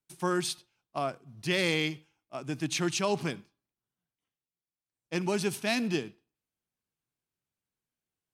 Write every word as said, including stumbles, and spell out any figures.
first uh, day uh, that the church opened and was offended